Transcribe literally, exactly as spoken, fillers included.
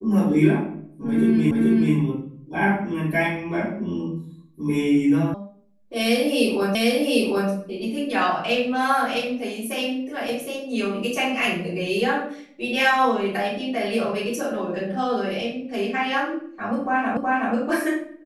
cũng hợp lý lắm. Mấy chiếc mì, mấy chiếc mì một bát canh, bát mì thôi.